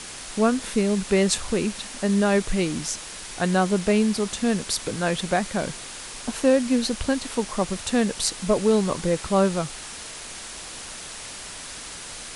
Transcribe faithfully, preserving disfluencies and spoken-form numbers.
One field bears wheat and no peas, another beans or turnips but no tobacco. A third gives a plentiful crop of turnips but will not bear clover.